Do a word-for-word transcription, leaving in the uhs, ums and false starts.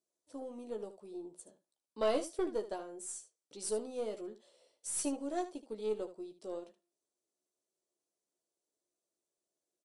Tu umilă locuință. Maestrul de dans, prizonierul, singuraticul ei locuitor.